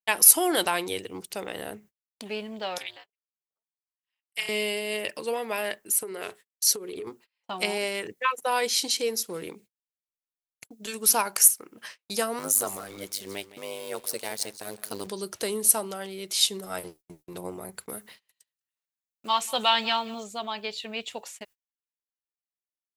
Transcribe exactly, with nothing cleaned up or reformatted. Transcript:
Ya sonradan gelir muhtemelen. Benim de öyle. Ee, o zaman ben sana sorayım. Tamam. Ee, biraz daha işin şeyini sorayım. Duygusal kısmını. Yalnız zaman geçirmek mi yoksa gerçekten kalabalıkta insanlarla iletişim halinde olmak mı? Aslında ben yalnız zaman geçirmeyi çok seviyorum.